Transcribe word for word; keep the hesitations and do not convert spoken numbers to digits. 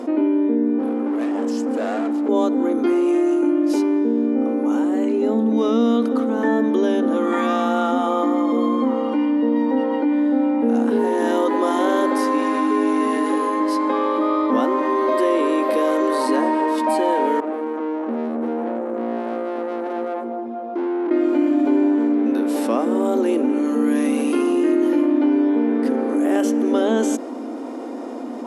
The rest of what remains of my own world crumbling around. I held my tears. One day comes after. The falling rain caressed my